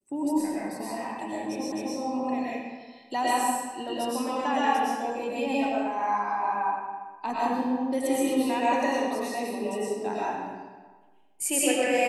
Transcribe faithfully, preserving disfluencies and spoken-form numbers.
frustran, o sea, y eso es como que las, los comentarios lo que llevan a, a tu desilusionarte del proceso y de disfrutarlo. Sí, porque